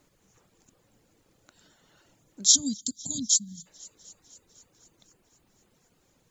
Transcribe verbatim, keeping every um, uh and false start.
джой ты конченная